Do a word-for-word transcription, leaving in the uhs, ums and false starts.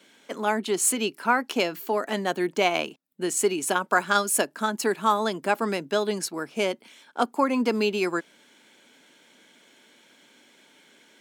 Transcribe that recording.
Largest city Kharkiv for another day. The city's opera house, a concert hall, and government buildings were hit, according to media reports.